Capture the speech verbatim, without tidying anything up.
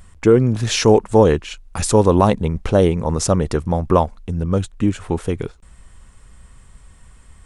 During this short voyage, I saw the lightning playing on the summit of Mont Blanc in the most beautiful figures.